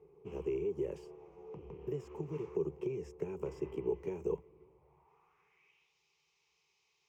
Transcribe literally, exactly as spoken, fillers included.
una de ellas, descubre por qué estabas equivocado.